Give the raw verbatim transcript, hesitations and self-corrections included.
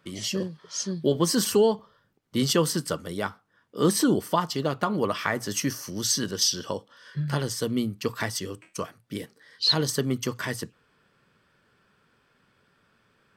灵修。是是，我不是说灵修是怎么样，而是我发觉到当我的孩子去服侍的时候、嗯、他的生命就开始有转变，他的生命就开始